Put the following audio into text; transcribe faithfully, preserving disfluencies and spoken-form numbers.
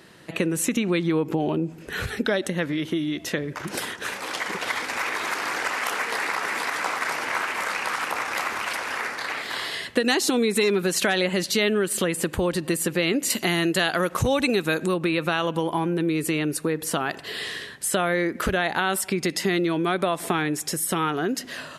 In the city where you were born. Great to have you here, you too. The National Museum of Australia has generously supported this event, and uh, a recording of it will be available on the museum's website. So could I ask you to turn your mobile phones to silent